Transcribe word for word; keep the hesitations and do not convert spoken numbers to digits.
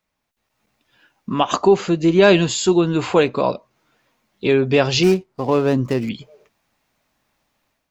Marcof délia une seconde fois les cordes, et le berger revint à lui.